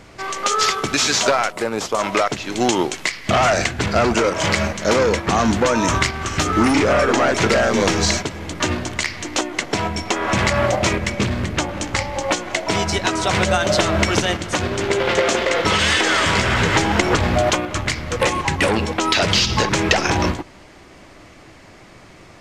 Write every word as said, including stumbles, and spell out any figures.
This is Scott Dennis from Black Uhuru. Hi, I'm Josh. Hello, I'm Bunny. We are the Mighty Diamonds. D J Extravaganza presents. Hey, don't touch the dial.